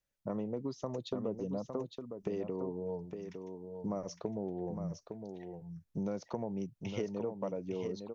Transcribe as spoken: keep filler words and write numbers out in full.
A mí me gusta mucho A el mí me gusta vallenato, mucho el vallenato, pero pero más como, más como, no es como mi no es género como mi para yo género